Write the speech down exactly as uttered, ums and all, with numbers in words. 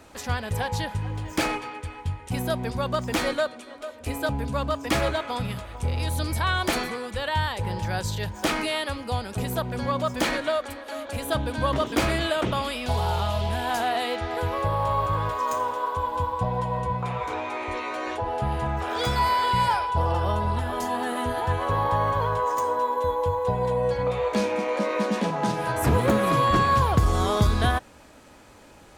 Trying to touch you. Kiss up and rub up and fill up. Kiss up and rub up and fill up on you. Give you some time to prove that I can trust you. Again, I'm gonna kiss up and rub up and fill up. Kiss up and rub up and fill up on you all night long. All night long. Sweet love all night.